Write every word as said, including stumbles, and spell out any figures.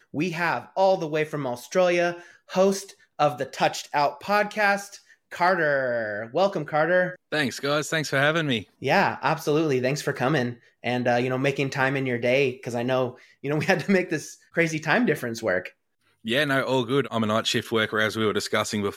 we have all the way from Australia, host of the Touched Out podcast, Carter. Welcome, Carter. Thanks, guys. Thanks for having me. Yeah, absolutely. Thanks for coming and, uh, you know, making time in your day. Cause I know, you know, we had to make this crazy time difference work. Yeah, no, all good. I'm a night shift worker, as we were discussing before.